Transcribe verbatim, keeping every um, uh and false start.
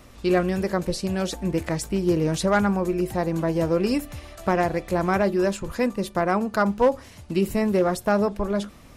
y la Unión de Campesinos de Castilla y León se van a movilizar en Valladolid para reclamar ayudas urgentes para un campo, dicen, devastado por las